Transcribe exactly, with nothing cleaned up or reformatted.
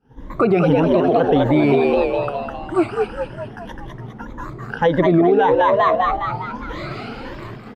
ก็ยังเห็นตัวปกติดีใครจะไปรู้ล่ะ